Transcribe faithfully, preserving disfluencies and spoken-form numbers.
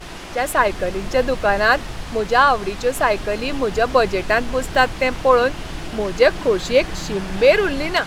त्या सायकलींच्या दुकानांत म्हज्या आवडीच्यो सायकली म्हज्या बजेटांत बसतात तें पळोवन म्हजे खोशयेक शीममेर उरलीना.